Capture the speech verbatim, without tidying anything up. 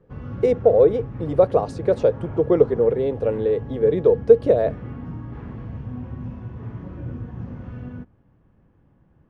E poi l'I V A classica, cioè tutto quello che non rientra nelle I V A ridotte, che è